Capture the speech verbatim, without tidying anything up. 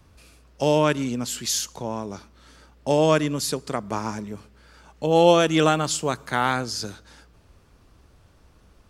Ore na sua escola, ore no seu trabalho, ore lá na sua casa.